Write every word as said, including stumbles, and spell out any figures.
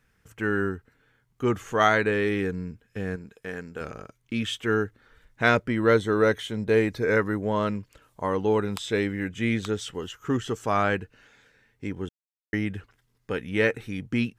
After Good Friday and and and uh, Easter, happy Resurrection Day to everyone. Our Lord and Savior Jesus was crucified. He was buried, but yet he beat